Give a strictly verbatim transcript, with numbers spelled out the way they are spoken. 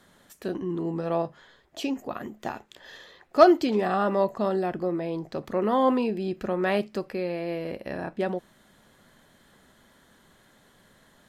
numero cinquanta. Continuiamo con l'argomento pronomi. Vi prometto che abbiamo